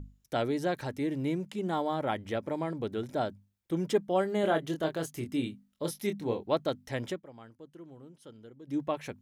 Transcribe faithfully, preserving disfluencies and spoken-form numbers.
दस्तावेजा-खातीर नेमकीं नांवां राज्या-प्रमाण बदलतात, तुमचें पोरणे राज्य ताका स्थिती, अस्तित्व वा तथ्यांचें प्रमाणपत्र म्हुणून संदर्भ दिवपाक शकता.